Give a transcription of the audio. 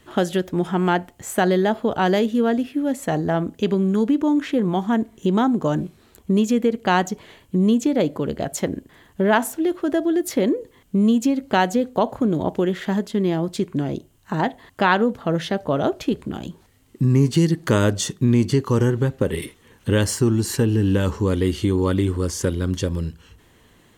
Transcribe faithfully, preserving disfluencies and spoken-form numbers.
হজরত মুহাম্মদ সাল্লাল্লাহু আলাইহি আলিহি ওয়াসাল্লাম এবং নবী বংশের মহান ইমামগণ নিজেদের কাজ নিজেরাই করে গেছেন। রাসূলে খোদা বলেছেন, নিজের কাজে কখনো অপরের সাহায্য নেওয়া উচিত নয়, আর কারো ভরসা করাও ঠিক নয়। নিজের কাজ নিজে করার ব্যাপারে রাসূল সাল্লাল্লাহু আলাইহি ওয়াসাল্লাম যেমন